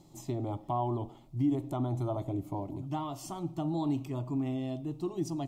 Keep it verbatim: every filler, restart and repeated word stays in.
insieme a Paolo direttamente dalla California. Da Santa Monica, come ha detto lui, insomma